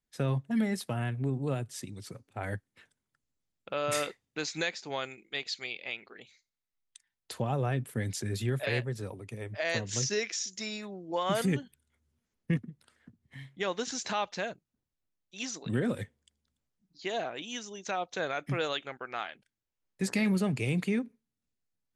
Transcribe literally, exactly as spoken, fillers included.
So I mean, it's fine. We'll we'll have to see what's up higher. Uh, this next one makes me angry. Twilight Princess, your At favorite Zelda game, at probably. sixty-one, yo, this is top ten. Easily. Really? Yeah, easily top ten. I'd put it like number nine. This game was on GameCube?